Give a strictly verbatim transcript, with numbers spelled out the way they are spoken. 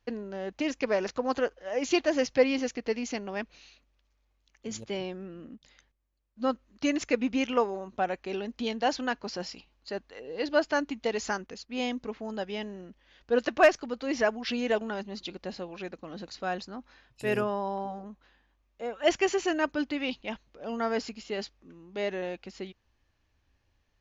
en, eh, tienes que verlas, como otras, hay ciertas experiencias que te dicen, ¿no ve? Ya. Este, mm, no tienes que vivirlo para que lo entiendas, una cosa así. O sea, te- es bastante interesante, es bien profunda, bien, pero te puedes, como tú dices, aburrir. Alguna vez me has dicho que te has aburrido con los X-Files, ¿no? Sí, Pero eh, es que ese es en Apple T V, ya. Una vez si quisieras mm, ver, eh, qué sé yo.